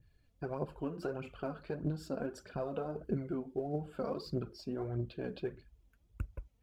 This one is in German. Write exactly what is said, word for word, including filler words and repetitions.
Er war aufgrund seiner Sprachkenntnisse als Kader im Büro für Außenbeziehungen tätig.